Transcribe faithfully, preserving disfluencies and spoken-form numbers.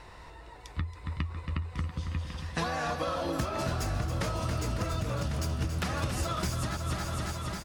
Have a